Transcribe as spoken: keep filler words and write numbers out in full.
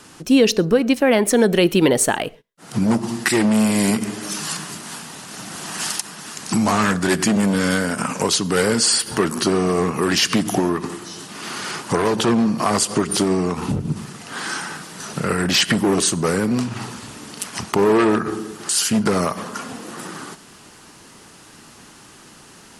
Ti është të bëjë diferencën në drejtimin e saj. Nuk kemi marrë drejtimin e O S B S për të rishpikur rrotën, as për të rishpikur O S B N, por sfida